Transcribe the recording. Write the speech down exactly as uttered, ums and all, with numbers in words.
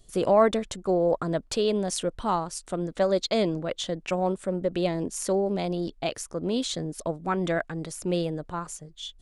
the order to go and obtain this repast from the village inn which had drawn from Bibiaine so many exclamations of wonder and dismay in the passage.